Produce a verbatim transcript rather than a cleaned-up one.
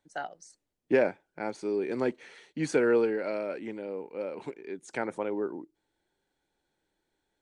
themselves. Yeah, absolutely. And like you said earlier, uh, you know, uh, it's kind of funny. We're